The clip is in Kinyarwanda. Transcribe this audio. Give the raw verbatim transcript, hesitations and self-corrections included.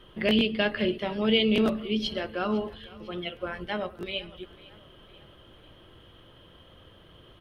Gahiga Kayitankore niwe bakurikiragaho mu banyarwanda bakomeye muri Congo.